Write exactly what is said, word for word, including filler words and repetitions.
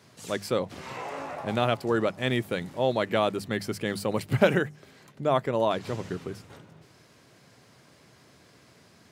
like so, and not have to worry about anything. Oh my god, this makes this game so much better. Not gonna lie. Jump up here, please.